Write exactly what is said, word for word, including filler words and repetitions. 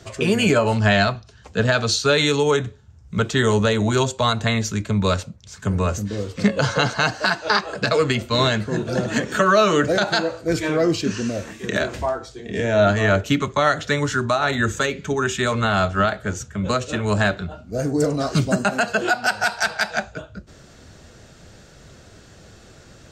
any of them have that have a celluloid material, they will spontaneously combust. Combust. combust. That would be fun. Corrode. That's corrosive to me. Yeah. Yeah, yeah. Keep a fire extinguisher by your fake tortoiseshell knives, right? Because combustion will happen. They will not spontaneously.